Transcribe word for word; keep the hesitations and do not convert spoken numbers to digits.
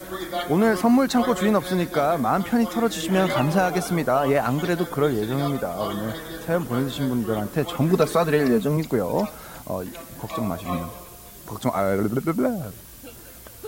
오늘 선물 창고 주인 없으니까 마음 편히 털어주시면 감사하겠습니다. 예, 안 그래도 그럴 예정입니다. 오늘 사연 보내주신 분들한테 전부 다 쏴드릴 예정이고요. 어, 걱정 마시면 걱정 아